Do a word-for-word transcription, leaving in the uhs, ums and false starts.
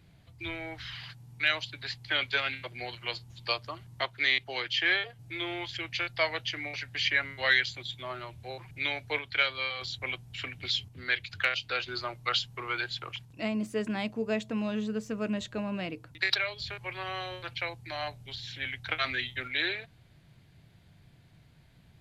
но не още десет дена няма да могат да влязат в водата, ако не и повече, но се очертава, че може би ще имаме лагер с националния отбор, но първо трябва да свалят абсолютно мерки, така че даже не знам кога ще се проведе все още. Е, не се знае кога ще можеш да се върнеш към Америка. И трябва да се върна в началото на август или края на юли.